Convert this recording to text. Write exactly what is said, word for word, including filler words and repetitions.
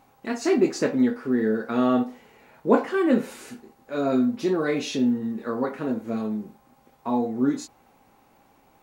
That's a big step in your career. Um, what kind of uh, generation or what kind of um, all roots